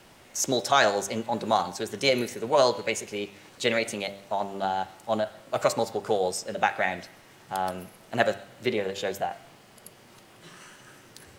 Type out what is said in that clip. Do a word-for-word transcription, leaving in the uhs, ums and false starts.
small tiles in, on demand. So as the D A moves through the world, we're basically generating it on, uh, on a, across multiple cores in the background. Um, and have a video that shows that.